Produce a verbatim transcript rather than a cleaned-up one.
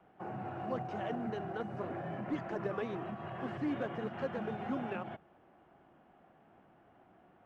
وكأن النصر بقدمين، أصيبت القدم اليمنى